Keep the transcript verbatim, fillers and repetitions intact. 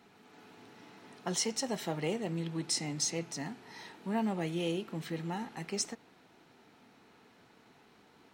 El setze de febrer de mil vuit-cents setze, una nova llei confirmà aquesta